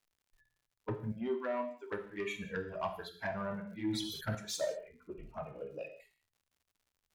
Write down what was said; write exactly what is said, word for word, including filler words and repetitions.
Open year-round, the recreation area offers panoramic views of the countryside, including Honeymoon Lake.